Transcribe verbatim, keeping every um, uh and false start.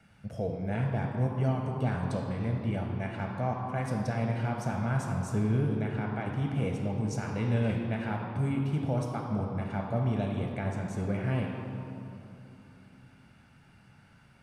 ผมนะแบบรวบยอดทุกอย่างจบในเล่มเดียวนะครับก็ใครสนใจนะครับสามารถสั่งซื้อนะครับไปที่เพจลงทุนศาสตร์ได้เลยนะครับที่ที่โพสต์ปักหมุดนะครับก็มีรายละเอียดการสั่งซื้อไว้ให้